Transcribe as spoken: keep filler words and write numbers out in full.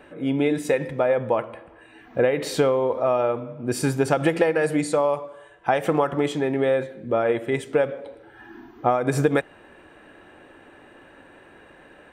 email sent by a bot, right? So uh, this is the subject line as we saw, hi from Automation Anywhere by FacePrep. Uh, this is the